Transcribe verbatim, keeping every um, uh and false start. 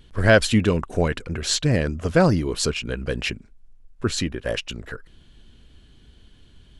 "Perhaps you don't quite understand the value of such an invention," proceeded Ashton-Kirk.